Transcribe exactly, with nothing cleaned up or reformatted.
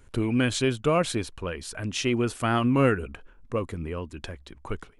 to Missus Darcy's place, and she was found murdered," broke in the old detective quickly.